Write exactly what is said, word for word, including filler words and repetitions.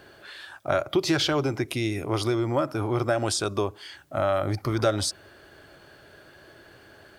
Тут є ще один такий важливий момент. Вернемося до відповідальності.